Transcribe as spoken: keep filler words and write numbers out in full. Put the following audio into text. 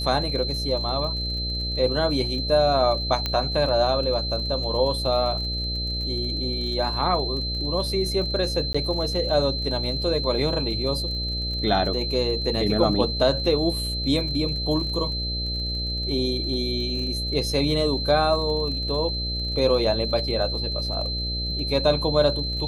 Fanny creo que se llamaba. Era una viejita bastante agradable, bastante amorosa. Y, y ajá, uno sí siempre sentía como ese adoctrinamiento de colegio religioso, Claro, de que tenías que dímelo a mí. comportarte, uff, bien, bien pulcro y, y ser bien educado y todo, pero ya en el bachillerato se pasaron. ¿Y qué tal cómo era tu, tu